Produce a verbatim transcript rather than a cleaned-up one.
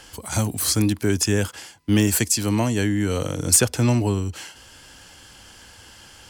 au sein du P E T R. Mais effectivement, il y a eu euh, un certain nombre